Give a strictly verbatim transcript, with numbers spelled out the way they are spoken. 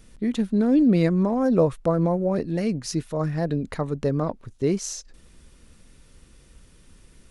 You'd have known me a mile off by my white legs if I hadn't covered them up with this.